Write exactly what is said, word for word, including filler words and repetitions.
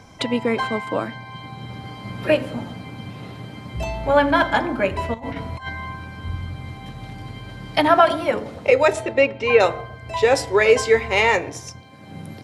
to be grateful for? Grateful? Well, I'm not ungrateful. And how about you? Hey, what's the big deal? Just raise your hands.